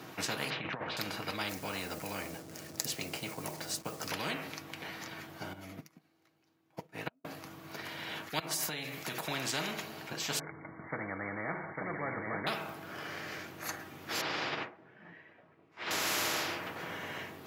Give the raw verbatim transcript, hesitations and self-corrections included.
And so it actually drops into the main body of the balloon. Just being careful not to split the balloon. Um, put that up. Once the, the coin's in, it's just sitting in there now. I'm going to blow the balloon up.